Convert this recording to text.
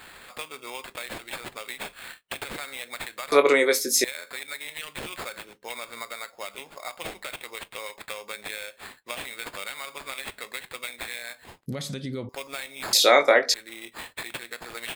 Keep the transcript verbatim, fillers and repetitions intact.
To by było tutaj, żeby się zastanowić, czy czasami jak macie bardzo dobrą inwestycję, to jednak jej nie odrzucać, bo ona wymaga nakładów, a poszukać kogoś, kto, kto będzie waszym inwestorem, albo znaleźć kogoś, kto będzie właśnie takiego podnajmistrza, tak? Czyli, czyli człowieka, kto zajmie się